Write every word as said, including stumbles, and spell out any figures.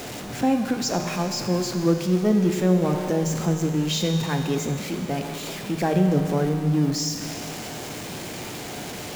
Five groups of households were given different water conservation targets and feedback regarding the volume used.